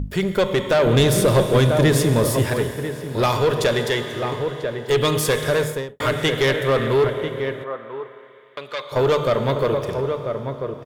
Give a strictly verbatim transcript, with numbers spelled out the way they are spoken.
ଫିଙ୍କ ପିତା ଉଣେଇଶଶହ ପଇଁତିରିଶ ମସିହାରେ ଲାହୋର ଚାଲି ଯାଇଥିଲା ଏବଂ ସେଠାରେ ସେ ଭାଟି ଗେଟ୍ର ନୂର ଙ୍କ କ୍ଷୌର କର୍ମ କରୁଥିଲେ।